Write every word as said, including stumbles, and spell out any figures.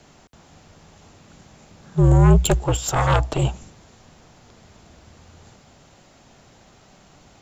мультик усатый